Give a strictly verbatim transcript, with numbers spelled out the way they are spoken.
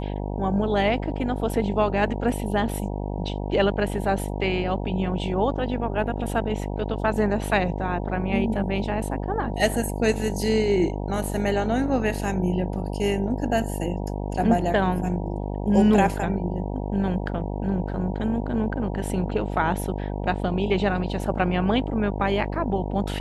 uma moleca que não fosse advogada e precisasse de- ela precisasse ter a opinião de outra advogada para saber se o que eu tô fazendo é certo. Ah, para mim aí Uhum. também já é sacanagem. Essas coisas de, nossa, é melhor não envolver família, porque nunca dá certo trabalhar com Então, família ou pra nunca. família. Nunca, nunca, nunca, nunca, nunca, nunca. Assim, o que eu faço pra família geralmente é só pra minha mãe, pro meu pai e acabou, ponto